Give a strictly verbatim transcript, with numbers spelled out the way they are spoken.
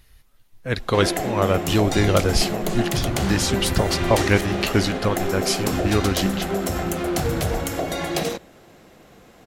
Elle correspond à la biodégradation ultime des substances organiques résultant d'une action biologique.